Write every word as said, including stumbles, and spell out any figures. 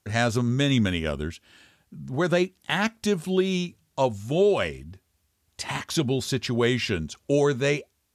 has them, many, many others, where they actively avoid taxable situations, or they